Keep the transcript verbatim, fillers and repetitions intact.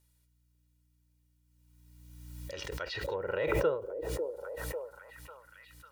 El tepache es correcto.